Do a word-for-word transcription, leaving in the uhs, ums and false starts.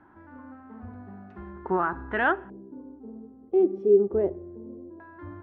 quattro e cinque.